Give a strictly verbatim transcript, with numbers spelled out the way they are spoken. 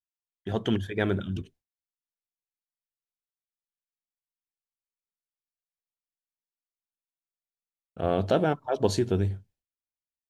بيحطوا ملفيه جامد قوي. اه طبعا، حاجات بسيطه دي.